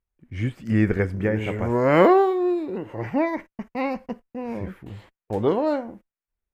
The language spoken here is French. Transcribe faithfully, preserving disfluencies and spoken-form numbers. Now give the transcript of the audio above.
Juste, il les dresse bien, ça passe. C'est fou. Pour de vrai.